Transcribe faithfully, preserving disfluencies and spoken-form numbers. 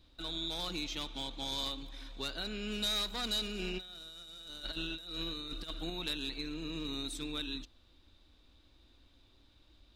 الله شططا وأنا ظننا أن لن تقول الإنس والجن